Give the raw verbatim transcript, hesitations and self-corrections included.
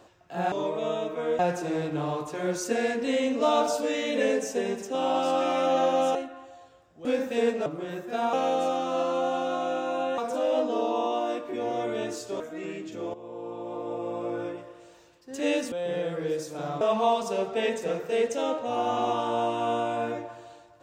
Moreover, at an altar sending love, sweet incense high, within and without, alloy pure and stormy joy. 'Tis where is found the halls of Beta Theta Pi.